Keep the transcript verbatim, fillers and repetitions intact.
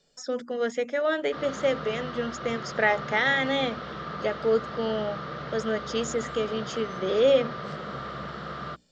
assunto com você que eu andei percebendo de uns tempos para cá, né? De acordo com as notícias que a gente vê,